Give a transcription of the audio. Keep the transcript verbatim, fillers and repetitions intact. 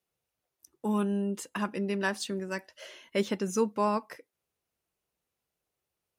und habe in dem Livestream gesagt, hey, ich hätte so Bock,